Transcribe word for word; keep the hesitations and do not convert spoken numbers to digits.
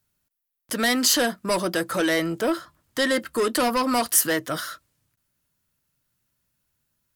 Die Menschen machen den Kalender, der lebt gut, aber macht's Wetter.